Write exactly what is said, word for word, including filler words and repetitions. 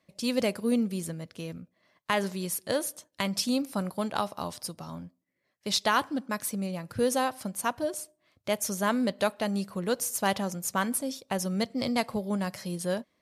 Perspektive der grünen Wiese mitgeben, also wie es ist, ein Team von Grund auf aufzubauen. Wir starten mit Maximilian Köser von Zappes, der zusammen mit Doktor Nico Lutz zwanzig zwanzig, also mitten in der Corona-Krise,